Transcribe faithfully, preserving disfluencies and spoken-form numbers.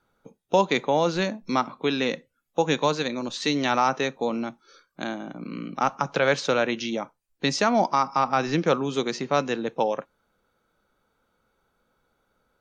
poche cose, ma quelle poche cose vengono segnalate con, ehm, a- attraverso la regia. Pensiamo a- a- ad esempio all'uso che si fa delle porte.